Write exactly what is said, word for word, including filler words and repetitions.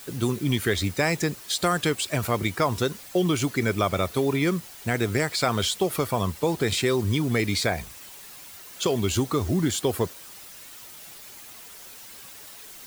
doen universiteiten, start-ups en fabrikanten onderzoek in het laboratorium naar de werkzame stoffen van een potentieel nieuw medicijn. Ze onderzoeken hoe de stoffen